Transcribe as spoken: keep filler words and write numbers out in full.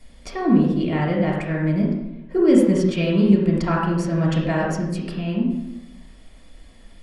"Tell me," he added after a minute, "who is this Jamie you've been talking so much about since you came?"